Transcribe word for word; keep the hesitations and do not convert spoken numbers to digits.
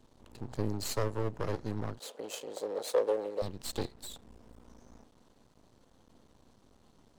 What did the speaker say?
contains several brightly marked species in the southern United States.